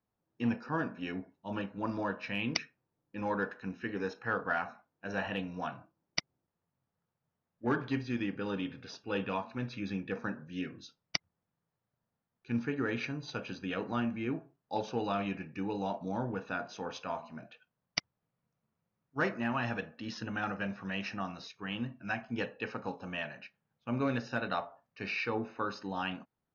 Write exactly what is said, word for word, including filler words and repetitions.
In the current view, I'll make one more change in order to configure this paragraph as a heading one. Word gives you the ability to display documents using different views. Configurations such as the outline view also allow you to do a lot more with that source document. Right now I have a decent amount of information on the screen, and that can get difficult to manage. So I'm going to set it up to show first line.